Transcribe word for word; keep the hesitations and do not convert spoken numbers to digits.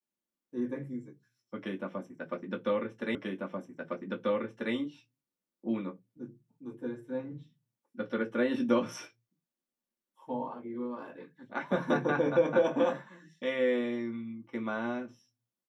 Sí, está en quince. Ok, está fácil, está fácil. Doctor Strange. Ok, está fácil, está fácil. Doctor Strange, uno. Do- Doctor Strange. Doctor Strange, dos. Joder, qué hueva madre. Em, ¿qué más?